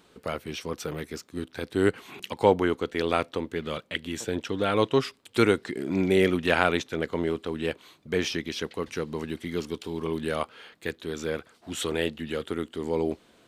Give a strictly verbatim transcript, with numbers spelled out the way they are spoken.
Pálffy Schwarzeneggerhez köthető. A cowboyokat én láttam például, egészen csodálatos. Töröknél ugye hál' Istennek, amióta ugye bensőségesebb kapcsolatban vagyok igazgatóról, ugye a kétezer-huszonegy ugye a töröktől való